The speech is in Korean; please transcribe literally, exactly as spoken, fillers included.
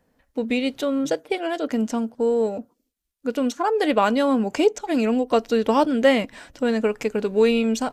뭐 미리 좀 세팅을 해도 괜찮고, 그 좀 사람들이 많이 오면 뭐 케이터링 이런 것까지도 하는데, 저희는 그렇게 그래도 모임 사,